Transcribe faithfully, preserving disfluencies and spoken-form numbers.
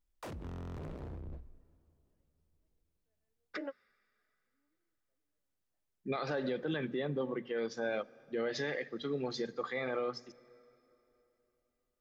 No, o sea, yo te lo entiendo porque, o sea, yo a veces escucho como ciertos géneros